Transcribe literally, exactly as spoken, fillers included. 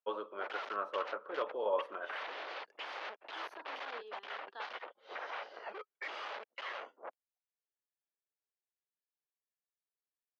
come persona social, poi dopo ho smesso. Chissà cosa avevi in realtà.